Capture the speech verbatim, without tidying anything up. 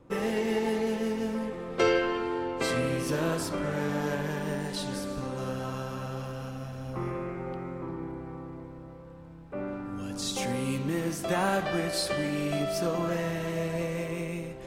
Jesus' precious blood. What stream is that which sweeps away